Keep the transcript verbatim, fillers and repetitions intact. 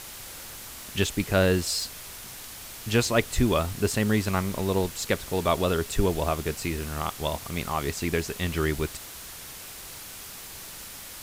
just because, just like Tua, the same reason I'm a little skeptical about whether Tua will have a good season or not. Well, I mean, obviously there's the injury with